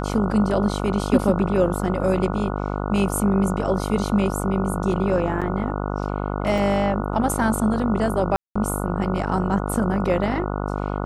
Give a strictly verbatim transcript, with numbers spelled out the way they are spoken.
çılgınca alışveriş yapabiliyoruz. Hani öyle bir mevsimimiz, bir alışveriş mevsimimiz geliyor yani. Ee, ama sen sanırım biraz abartmışsın hani anlattığına göre.